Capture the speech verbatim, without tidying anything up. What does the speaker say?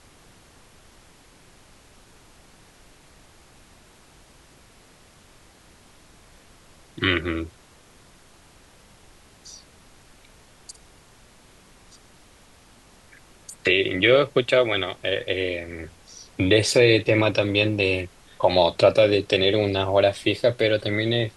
Ujú. Sí, yo he escuchado, bueno, eh, eh, de ese tema también de cómo trata de tener unas horas fijas, pero también he